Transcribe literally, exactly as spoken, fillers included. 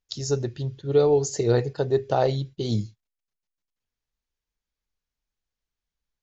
Pesquisa de Pintura Oceânica de Taipei